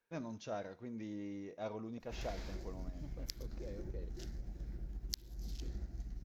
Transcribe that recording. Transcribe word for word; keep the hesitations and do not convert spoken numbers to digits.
E non c'era, quindi ero l'unica scelta in quel momento. Ok, ok.